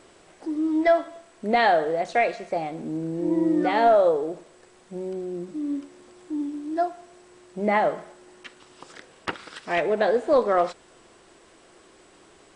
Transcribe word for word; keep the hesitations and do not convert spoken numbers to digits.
No. No, that's right, she's saying no. No. No. No. Alright, what about this little girl?